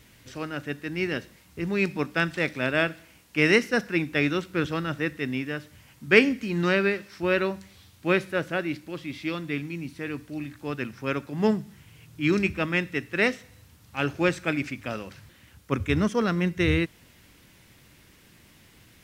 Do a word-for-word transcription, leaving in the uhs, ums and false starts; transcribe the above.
personas detenidas. Es muy importante aclarar que de estas treinta y dos personas detenidas, veintinueve fueron puestas a disposición del Ministerio Público del Fuero Común y únicamente tres al juez calificador, porque no solamente es